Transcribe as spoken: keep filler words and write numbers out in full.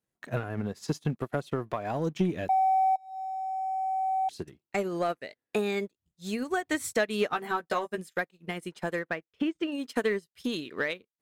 and I'm an assistant professor of biology at University. I love it. And you led this study on how dolphins recognize each other by tasting each other's pee, right?